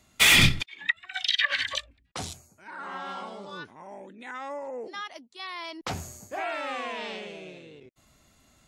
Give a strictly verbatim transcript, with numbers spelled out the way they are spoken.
Oh, oh no! Not again! Hey!